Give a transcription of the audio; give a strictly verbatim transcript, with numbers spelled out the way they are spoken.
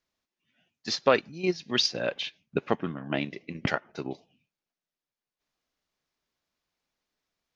Despite years of research, the problem remained intractable.